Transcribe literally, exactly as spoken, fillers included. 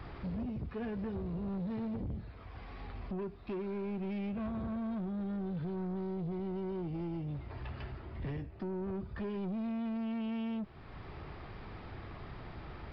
ये कदम है वो तेरी राह में है तू कहीं